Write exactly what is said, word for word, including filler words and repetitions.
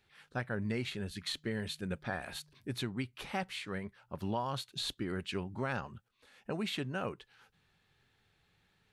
like our nation has experienced in the past. It's a recapturing of lost spiritual ground. And we should note,